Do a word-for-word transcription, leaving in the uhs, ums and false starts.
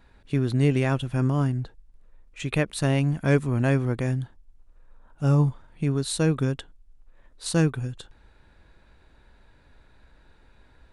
She was nearly out of her mind. She kept saying over and over again, "Oh, he was so good, so good."